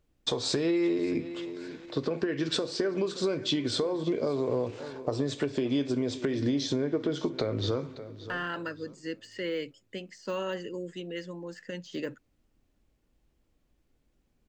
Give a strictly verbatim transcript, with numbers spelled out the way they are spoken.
Só sei. Tô tão perdido que só sei as músicas antigas, só as, as, as minhas preferidas, as minhas playlists, né, que eu tô escutando, sabe? Ah, mas vou dizer pra você que tem que só ouvir mesmo música antiga.